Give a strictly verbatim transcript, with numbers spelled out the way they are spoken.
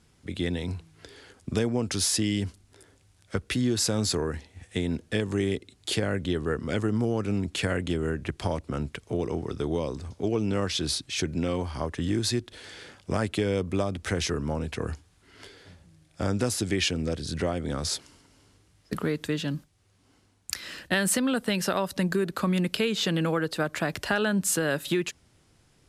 beginning. They want to see a P U sensor in every caregiver, every modern caregiver department all over the world. All nurses should know how to use it, like a blood pressure monitor. And that's the vision that is driving us. A great vision. And similar things are often good communication in order to attract talents, uh, future